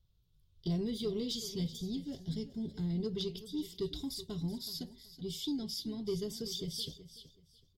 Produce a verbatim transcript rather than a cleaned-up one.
La mesure législative répond à un objectif de transparence du financement des associations.